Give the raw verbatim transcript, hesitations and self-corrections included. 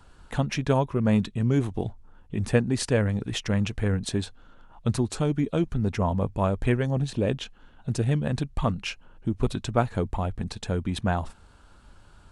Country Dog remained immovable, intently staring at these strange appearances, until Toby opened the drama by appearing on his ledge, and to him entered Punch, who put a tobacco pipe into Toby's mouth.